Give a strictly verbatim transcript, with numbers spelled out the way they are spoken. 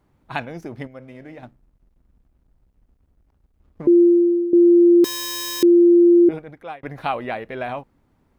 อ่านหนังสือพิมพ์วันนี้หรือยังเรื่องนั้นกลายเป็นข่าวใหญ่ไปแล้ว